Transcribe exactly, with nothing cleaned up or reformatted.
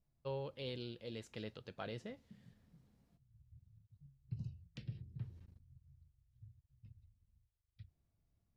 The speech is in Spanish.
el, el esqueleto, ¿te parece?